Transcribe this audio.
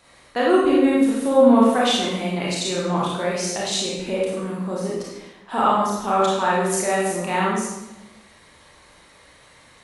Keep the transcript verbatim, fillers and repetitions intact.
There will be room for four more freshmen here next year, remarked Grace as she appeared from her closet, her arms piled high with skirts and gowns.